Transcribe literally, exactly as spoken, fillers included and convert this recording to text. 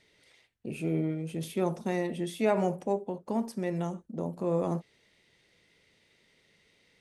Je, je suis en train, je suis à mon propre compte maintenant. Donc, euh, en